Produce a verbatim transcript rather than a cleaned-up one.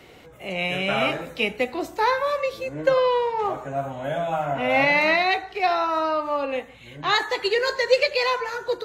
¿Eh? ¿Qué te costaba, mijito? Va a quedar nueva. ¿Eh? ¡Qué óvole! Hasta que yo no te dije que era blanco.